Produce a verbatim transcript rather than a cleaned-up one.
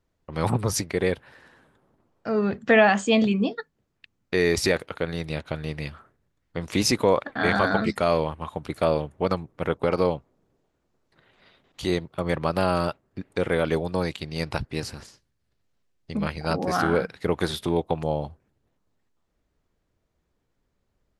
Me uno sin querer. Uy, pero así en línea. Eh, sí, ac- acá en línea, acá en línea. En físico es más Ah, complicado, es más complicado. Bueno, me recuerdo que a mi hermana le regalé uno de quinientas piezas. Imagínate, estuve, guau. creo que eso estuvo como